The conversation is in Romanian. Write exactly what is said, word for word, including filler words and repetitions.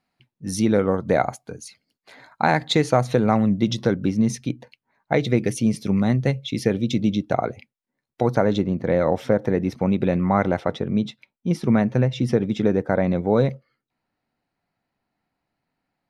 zilelor de astăzi. Ai acces astfel la un Digital Business Kit. Aici vei găsi instrumente și servicii digitale. Poți alege dintre ofertele disponibile în marile afaceri mici, instrumentele și serviciile de care ai nevoie